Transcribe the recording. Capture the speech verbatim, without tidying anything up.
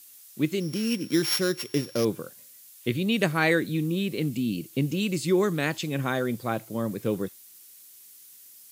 With Indeed, your search is over. If you need to hire, you need Indeed. Indeed is your matching and hiring platform with over